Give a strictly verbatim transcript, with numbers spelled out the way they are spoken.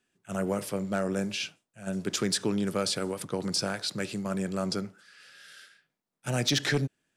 and I worked for Merrill Lynch. And between school and university, I worked for Goldman Sachs, making money in London. And I just couldn't